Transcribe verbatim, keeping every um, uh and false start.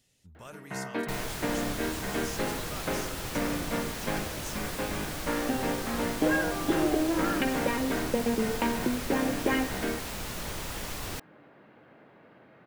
Buttery soft. sixty bucks.